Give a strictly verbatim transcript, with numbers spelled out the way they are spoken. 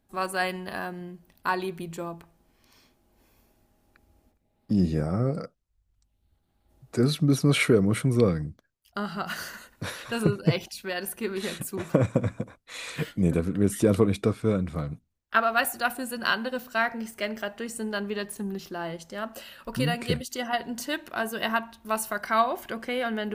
war sein ähm, Alibi-Job. Ja, das ist ein bisschen was schwer, muss ich schon sagen. Aha, das ist echt schwer, das gebe ich ja zu. Nee, da wird mir jetzt die Antwort nicht dafür einfallen. Aber weißt du, dafür sind andere Fragen, ich scanne gerade durch, sind dann wieder ziemlich leicht, ja? Okay, dann Okay. gebe ich dir halt einen Tipp. Also er hat was verkauft, okay, und wenn du